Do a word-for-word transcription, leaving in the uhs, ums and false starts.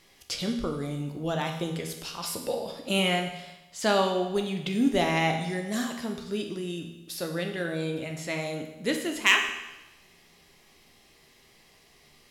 tempering what I think is possible. And so when you do that, you're not completely surrendering and saying, this is happening.